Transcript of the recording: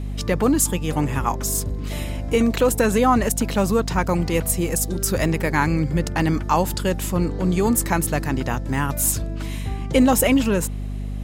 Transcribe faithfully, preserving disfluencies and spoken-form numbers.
der Bundesregierung heraus. In Klosterseeon ist die Klausurtagung der C S U zu Ende gegangen mit einem Auftritt von Unionskanzlerkandidat Merz. In Los Angeles